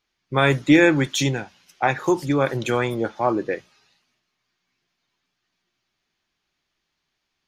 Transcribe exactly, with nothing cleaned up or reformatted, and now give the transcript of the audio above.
My dear Regina, I hope you are enjoying your holiday.